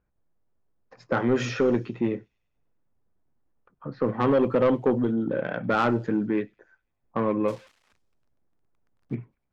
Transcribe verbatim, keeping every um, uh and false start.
تستحملوش الشغل الكتير. سبحان الله كرمكم بال- بقعدة البيت. سبحان الله.